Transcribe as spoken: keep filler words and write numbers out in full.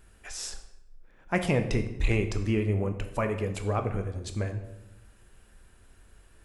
Yes. I can't take pay to lead anyone to fight against Robin Hood and his men.